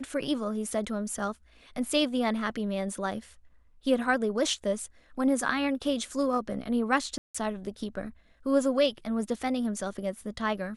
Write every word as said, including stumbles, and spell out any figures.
for evil, he said to himself, and saved the unhappy man's life. He had hardly wished this, when his iron cage flew open and he rushed to the side of the keeper, who was awake and was defending himself against the tiger.